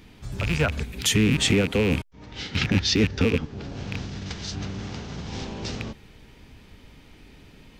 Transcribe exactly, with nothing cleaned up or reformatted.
Así se hace. Sí, sí a todo. Sí a todo.